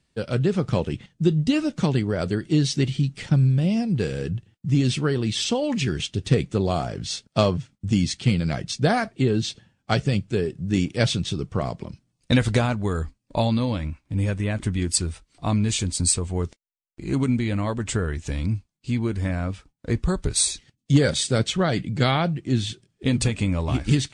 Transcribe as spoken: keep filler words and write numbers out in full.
a difficulty. The difficulty, rather, is that he commanded the Israeli soldiers to take the lives of these Canaanites. That is, I think, the, the essence of the problem. And if God were all-knowing and he had the attributes of omniscience and so forth, it wouldn't be an arbitrary thing. He would have a purpose. Yes, that's right. God is... in taking a life. His